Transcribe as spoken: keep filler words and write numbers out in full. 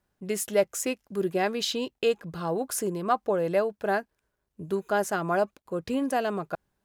Dyslexic भुरग्याविशीं एक भावूक cinema पळयले उपरांत दुकां सांबाळप कठीण जालां म्हाका.